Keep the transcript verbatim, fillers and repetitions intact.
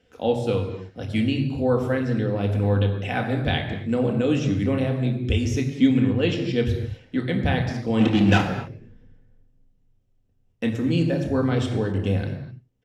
Also, like, you need core friends in your life in order to have impact. If no one knows you, if you don't have any basic human relationships, your impact is going to be nothing. And for me, that's where my story began.